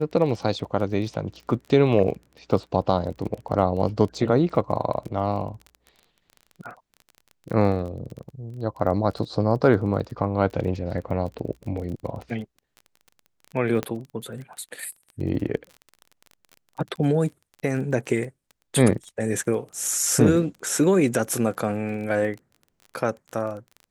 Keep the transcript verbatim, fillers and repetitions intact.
だったらもう最初から税理士さんに聞くっていうのも一つパターンやと思うから、まあどっちがいいかかな。うん。だからまあちょっとそのあたり踏まえて考えたらいいんじゃないかなと思います。はい。ありがとうございます。いえいえ。あともう一点だけちょっと聞きたいんですけど、す、うん、すごい雑な考え方